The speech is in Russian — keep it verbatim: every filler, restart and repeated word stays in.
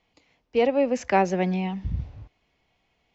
первые высказывания